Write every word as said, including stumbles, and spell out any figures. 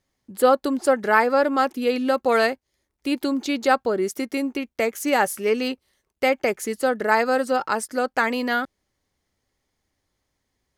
जो तुमचो ड्रायवर मात येयल्लो पळय, ती तुमची ज्या परिस्थितीन ती टॅक्सी आसलेली ते टॅक्सीचो ड्रायवर जो आसलो ताणी ना